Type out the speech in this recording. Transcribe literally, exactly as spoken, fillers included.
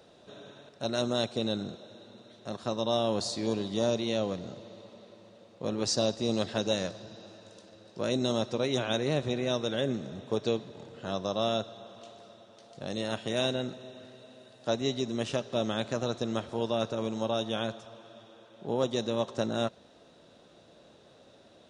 الأماكن الخضراء والسيول الجارية والبساتين والحدائق، وإنما تريح عليها في رياض العلم، كتب، محاضرات. يعني أحيانا قد يجد مشقة مع كثرة المحفوظات أو المراجعات، ووجد وقتا آخر